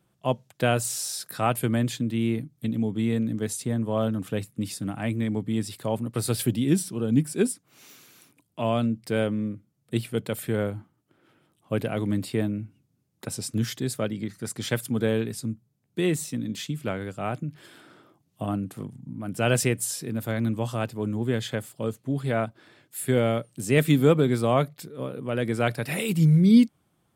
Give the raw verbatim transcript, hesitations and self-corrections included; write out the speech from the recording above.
ob das gerade für Menschen, die in Immobilien investieren wollen und vielleicht nicht so eine eigene Immobilie sich kaufen, ob das was für die ist oder nichts ist. Und ähm, ich würde dafür heute argumentieren, dass es nichts ist, weil die, das Geschäftsmodell ist so ein bisschen in Schieflage geraten. Und man sah das jetzt in der vergangenen Woche, hat Vonovia-Chef Rolf Buch ja für sehr viel Wirbel gesorgt, weil er gesagt hat, hey, die Mieten